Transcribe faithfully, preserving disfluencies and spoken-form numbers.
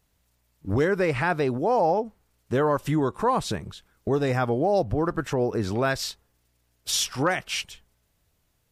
Where they have a wall, there are fewer crossings. Where they have a wall, Border Patrol is less stretched